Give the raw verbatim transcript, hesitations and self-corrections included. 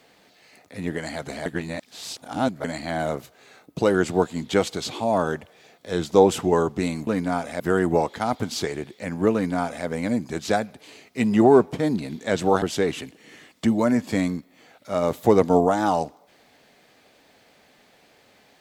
and you're going to have the happiness. I'm going to have players working just as hard as those who are being really not very well compensated and really not having anything. Does that, in your opinion, as we're conversation, do anything uh, for the morale